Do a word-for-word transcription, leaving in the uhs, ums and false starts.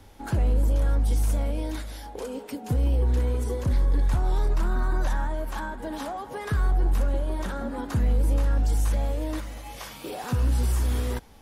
Crazy, I'm just saying, we could be amazing. And all my life I've been hoping, I've been praying. I'm not crazy, I'm just saying, yeah, I'm just saying.